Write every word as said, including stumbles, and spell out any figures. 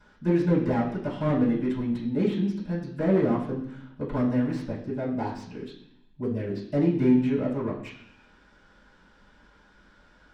There is no doubt that the harmony between two nations depends very often upon their respective ambassadors, when there is any danger of a rupture.